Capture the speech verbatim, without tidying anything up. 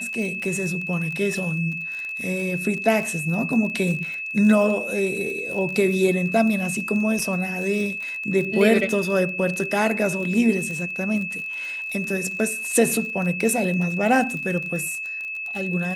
que, que se supone que son eh, free taxes, ¿no? Como que no, eh, o que vienen también así como de zona de, de Libre. puertos o de puertos cargas o libres, exactamente. Entonces, pues se supone que sale más barato, pero pues alguna